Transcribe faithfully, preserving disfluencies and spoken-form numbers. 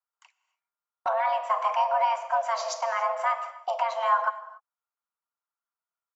Ona litzateke gure hezkuntza sistemarentzat ikasleok